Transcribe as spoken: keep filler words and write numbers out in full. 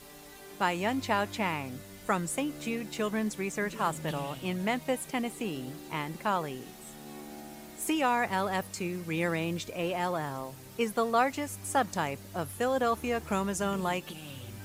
by Yun-Chao Chang from Saint Jude Children's Research Hospital in Memphis, Tennessee, and colleagues. C R L F two rearranged A L L is the largest subtype of Philadelphia chromosome-like